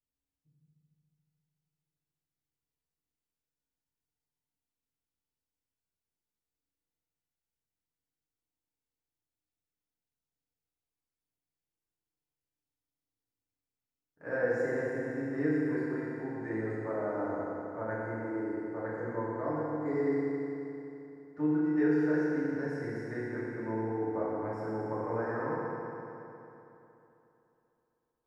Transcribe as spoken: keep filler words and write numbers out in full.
É, se ele é filho de Deus e foi escolhido por Deus para, para aquele, para aquele local, né? Porque tudo de Deus faz sentido, né? Se, se ele viu que o novo Papa vai ser o Papa Leão.